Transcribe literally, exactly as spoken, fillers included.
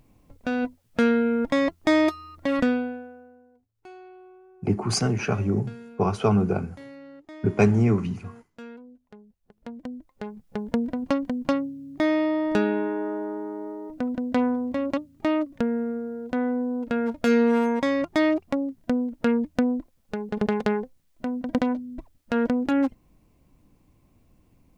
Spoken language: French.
Les coussins du chariot pour asseoir nos dames, le panier aux vivres.